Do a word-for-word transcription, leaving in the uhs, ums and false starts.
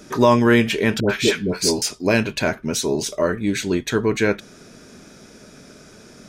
Long-range anti-ship missiles, land attack missiles, are usually turbojet.